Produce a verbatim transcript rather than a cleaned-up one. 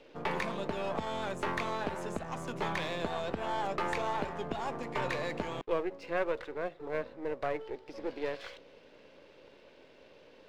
محمد तो अभी छह बज चुका है मगर मैंने बाइक किसी को दिया है।